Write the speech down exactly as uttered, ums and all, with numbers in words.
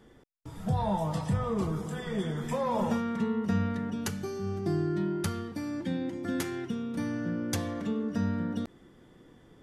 One, two, three, four.